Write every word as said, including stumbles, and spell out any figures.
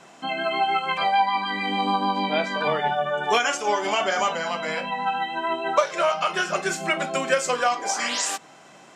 That's the organ. Well, that's the organ. My bad, my bad, my bad. But you know, I'm just I'm just flipping through just so y'all can see.